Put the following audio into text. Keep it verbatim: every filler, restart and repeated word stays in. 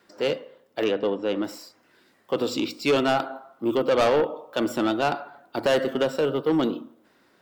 でありがとうございます。今年必要な御言葉を神様が与えてくださるとともに、